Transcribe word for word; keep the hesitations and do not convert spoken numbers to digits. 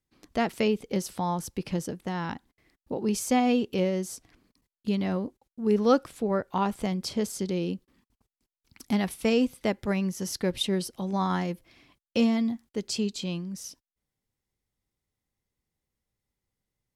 that faith is false because of that. What we say is, you know, we look for authenticity and a faith that brings the scriptures alive in the teachings.